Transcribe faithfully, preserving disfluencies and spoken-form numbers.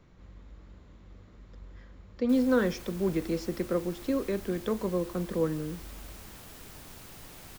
ты не знаешь что будет если ты пропустил эту итоговую контрольную